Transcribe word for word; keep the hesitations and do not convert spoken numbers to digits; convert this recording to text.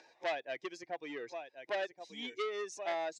but uh, give us a couple years. But, uh, but a couple he years. is uh,